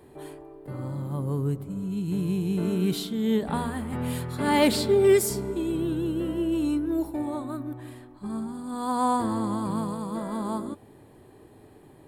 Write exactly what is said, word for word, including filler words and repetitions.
到底是爱还是心慌啊？